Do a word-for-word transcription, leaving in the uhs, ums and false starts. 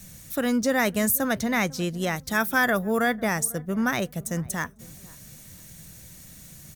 Sufurin jiragen sama ta Najeriya ta fara horar da sabbin ma'aikatanta.